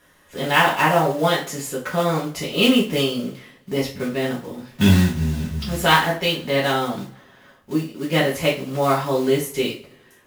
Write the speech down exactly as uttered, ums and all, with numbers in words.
And I, I don't want to succumb to anything that's preventable. Mm-hmm. So I, I think that um we, we got to take a more holistic